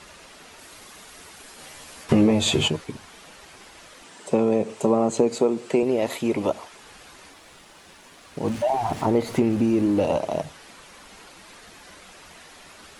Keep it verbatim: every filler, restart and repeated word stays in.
ماشي شكرا. تمام، طب انا هسألك سؤال تاني اخير بقى، وده هنختم بيه ال-